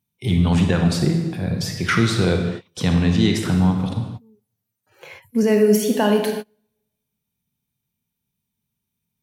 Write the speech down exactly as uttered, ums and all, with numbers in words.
et une envie d'avancer, euh, c'est quelque chose euh, qui, à mon avis, est extrêmement important. Vous avez aussi parlé tout